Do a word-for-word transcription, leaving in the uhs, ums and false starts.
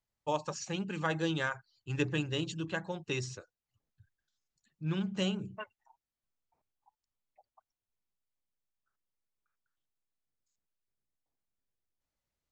resposta sempre vai ganhar, independente do que aconteça. Não tem.